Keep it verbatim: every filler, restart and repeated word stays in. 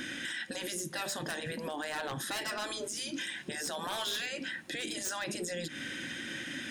Les visiteurs sont arrivés de Montréal en fin d'avant-midi, ils ont mangé, puis ils ont été dirigés